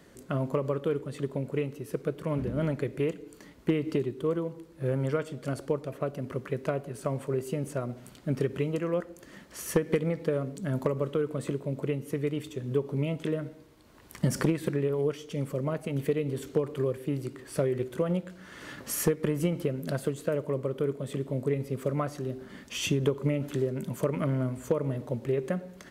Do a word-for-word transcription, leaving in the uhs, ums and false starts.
colaboratorii Consiliului Concurenței să pătrundă în încăperi pe teritoriu mijloace de transport aflate în proprietate sau în folosința întreprinderilor, să permită colaboratorii Consiliului Concurenței să verifice documentele, înscrisurile, orice informații, indiferent de suportul lor fizic sau electronic, să prezinte la solicitarea colaboratorii Consiliului Concurenței informațiile și documentele în formă, în formă completă,